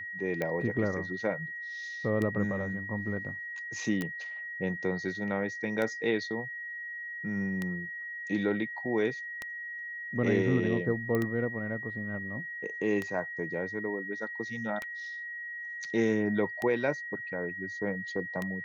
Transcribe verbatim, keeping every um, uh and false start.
de la Sí, olla que estés claro, usando. toda la Mm, preparación completa. sí, entonces una vez tengas eso mm, y lo licúes, Bueno, y eso lo tengo eh, que volver a poner a cocinar, ¿no? e- exacto, ya eso lo vuelves a cocinar, eh, lo cuelas porque a veces suel- suelta mucho